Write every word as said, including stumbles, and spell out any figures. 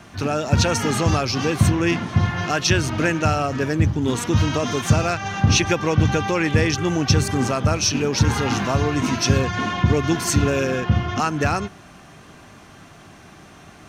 Această zonă a județului, acest brand a devenit cunoscut în toată țara și că producătorii de aici nu muncesc în zadar și reușesc să-și valorifice producțiile an de an.